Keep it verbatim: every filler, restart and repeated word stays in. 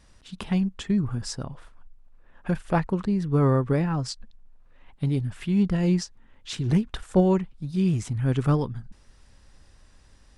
She came to herself. Her faculties were aroused, and in a few days she leaped forward years in her development.